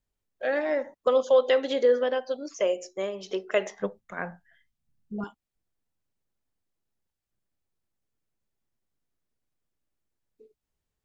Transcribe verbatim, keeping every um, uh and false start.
É, quando for o tempo de Deus vai dar tudo certo, né? A gente tem que ficar despreocupado. Mas-